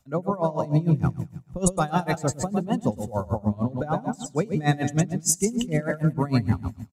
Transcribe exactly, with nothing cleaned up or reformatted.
and overall immune health. Postbiotics are fundamental for hormonal balance, weight management, skin care, and brain health.